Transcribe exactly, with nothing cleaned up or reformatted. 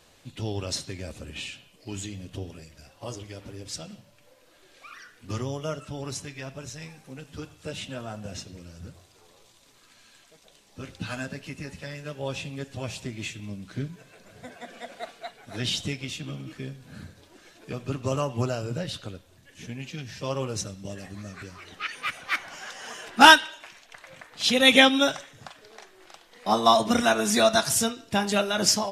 to'g'risida gapirish o'zingni to'g'ringda. Hozir gapiryapsan. Birovlar to'g'risida gapirsang, uni to'rtta shinavandasi bo'ladi. Bir panada ketayotganingda boshingga tosh tegishi mumkin. G'ish tegishi mumkin. Yo bir balo bo'ladi-da ish qilib. Shuning uchun hushyor bo'lasan bola bundan buyon. Men Sheragamni Alloh umrlarini ziyoda qilsin, tan jonlari sog'